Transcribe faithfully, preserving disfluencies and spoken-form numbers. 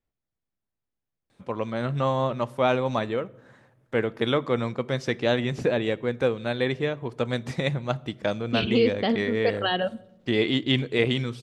Por lo menos no, no fue algo mayor, pero qué loco, nunca pensé que alguien se daría cuenta de una alergia justamente masticando una Sí, liga, está súper que, raro. que i- in- es inusual.